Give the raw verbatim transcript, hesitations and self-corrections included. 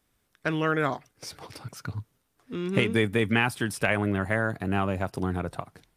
and learn it all. Small talk school. Mm-hmm. Hey, they've, they've mastered styling their hair, and now they have to learn how to talk.